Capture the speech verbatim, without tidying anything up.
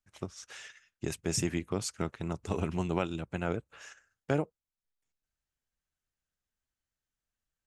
y específicos. Creo que no todo el mundo vale la pena ver, pero